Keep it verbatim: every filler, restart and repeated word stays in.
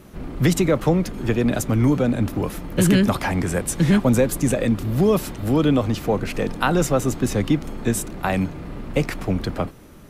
Wichtiger Punkt, wir reden erstmal nur über einen Entwurf. Es mhm. gibt noch kein Gesetz. Mhm. Und selbst dieser Entwurf wurde noch nicht vorgestellt. Alles, was es bisher gibt, ist ein Eckpunktepapier.